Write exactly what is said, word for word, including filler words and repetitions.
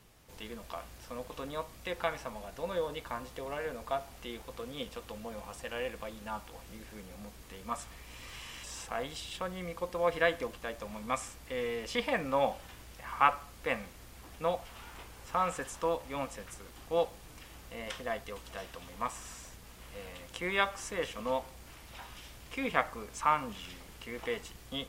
ているのか、そのことによって神様がどのように感じておられるのかっていうことにちょっと思いを馳せられればいいなというふうに思っています。最初に御言葉を開いておきたいと思います。えー、詩編のはち編のさん節とよん節を、えー、開いておきたいと思います。えー、旧約聖書のきゅうひゃくさんじゅうきゅうページに